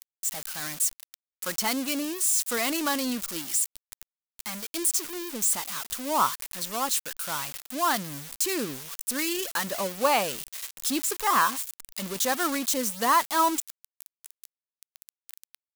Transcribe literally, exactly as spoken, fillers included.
said Clarence. "For ten guineas, for any money you please." And instantly they set out to walk, as Rochfort cried, "One, two, three, and away! Keep the path, and whichever reaches that elm